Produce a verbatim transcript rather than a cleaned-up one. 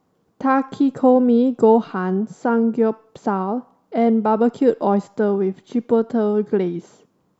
Takikomi Gohan Samgyeopsal and Barbecued Oyster with Chipotle Glaze